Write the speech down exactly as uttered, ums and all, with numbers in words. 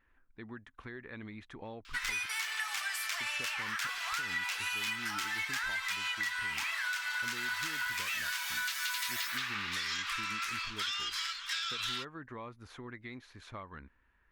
They were declared enemies to all proposals except on terms as they knew it was impossible to obtain, and they adhered to that maxim, which is in the main prudent and political, that whoever draws the sword against his sovereign